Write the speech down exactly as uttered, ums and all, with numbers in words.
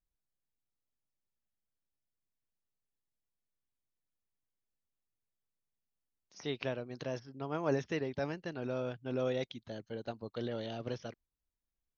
Sí, claro, mientras no me moleste directamente no lo, no lo voy a quitar, pero tampoco le voy a prestar.